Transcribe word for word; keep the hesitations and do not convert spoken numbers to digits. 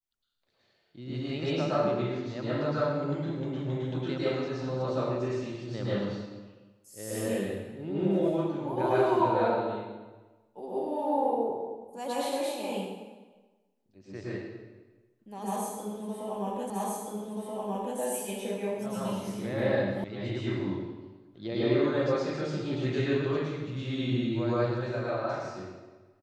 E tem Estados Unidos, cinemas há muito, muito, muito, muito tempo vocês não lançavam desse de cinemas. É, um ou outro lugar jogado ali. O Flashpoint. Esse. Nossa, todo mundo falou mal pra nossa, todo mundo falou mal pra assim, a gente viu alguns vídeos. É, bem ridículo. E aí o negócio é o seguinte, o diretor de Guardiões da Galáxia,